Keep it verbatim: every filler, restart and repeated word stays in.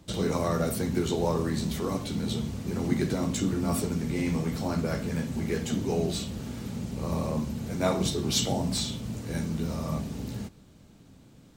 Played hard. I think there's a lot of reasons for optimism. You know, we get down two to nothing in the game and we climb back in it. We get two goals, um, and that was the response. And uh,